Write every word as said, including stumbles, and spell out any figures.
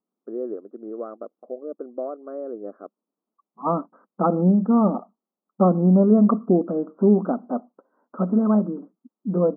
ไปเรื่อยหรือมันจะมีวางแบบคงจะเป็นบอสไหมอะไรเงี้ยครับอ๋อตอนนี้ก็ตอนนี้ในเรื่องก็ปูไปสู้กับแบบเขาจะเรียกว่าดีโดย